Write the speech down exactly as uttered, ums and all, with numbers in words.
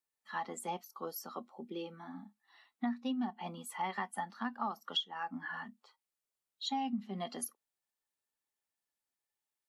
gerade selbst größere Probleme, nachdem er Pennys Heiratsantrag ausgeschlagen hat. Sheldon findet es